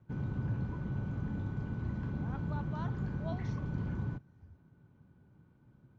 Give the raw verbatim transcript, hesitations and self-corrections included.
Аквапарк Волжский.